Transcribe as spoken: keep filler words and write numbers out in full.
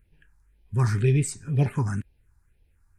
Важливість верховенства.